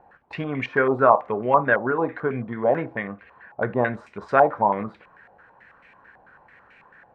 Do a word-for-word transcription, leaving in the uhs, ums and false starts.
team shows up, the one that really couldn't do anything against the Cyclones,